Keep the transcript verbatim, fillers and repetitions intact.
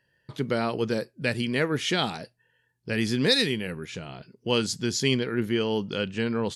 about with that that he never shot, that he's admitted he never shot, was the scene that revealed uh, General